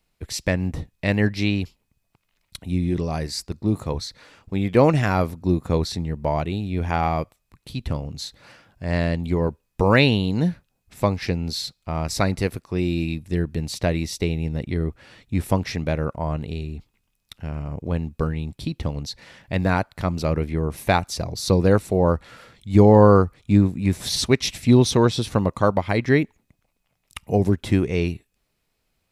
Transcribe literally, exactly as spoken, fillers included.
expend energy, you utilize the glucose. When you don't have glucose in your body, you have ketones, and your brain functions uh, scientifically. There have been studies stating that you you function better on a uh, when burning ketones, and that comes out of your fat cells. So therefore, your you you've switched fuel sources from a carbohydrate over to a